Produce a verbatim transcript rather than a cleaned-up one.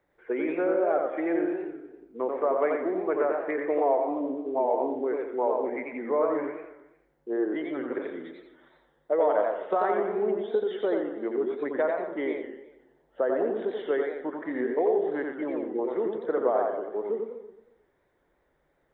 Isso ainda há de ser, não se sabe bem como, mas há de ser com, algum, com, algumas, com alguns episódios eh, dignos de registro. Agora, saio muito satisfeito, eu vou explicar porquê. Saio muito satisfeito porque houve aqui um conjunto de trabalho, um conjunto